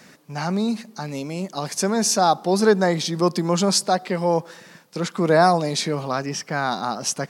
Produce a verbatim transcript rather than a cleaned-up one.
nami a nimi, ale chceme sa pozrieť na ich životy možno z takého trošku reálnejšieho hľadiska a z, tak,